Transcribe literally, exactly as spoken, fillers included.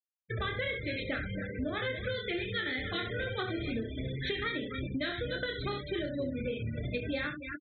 পাচারের চেষ্টা। মহারাষ্ট্র ও তেলেঙ্গানায় পাঠানোর কথা ছিল, সেখানে নাশকতার ছক ছিল জঙ্গিদের। এটি